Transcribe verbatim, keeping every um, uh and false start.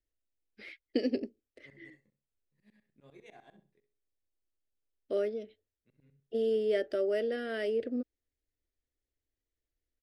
No, iría antes. Oye, Ujú. ¿y a tu abuela Irma?